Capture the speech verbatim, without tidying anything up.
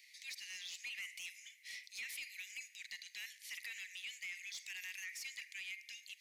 presupuesto de dos mil veintiuno ya figura un importe total cercano al millón de euros para la redacción del proyecto y